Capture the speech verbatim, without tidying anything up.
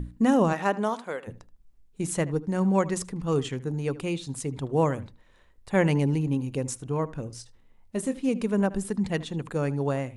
No, I had not heard it, he said with no more discomposure than the occasion seemed to warrant, turning and leaning against the doorpost, as if he had given up his intention of going away.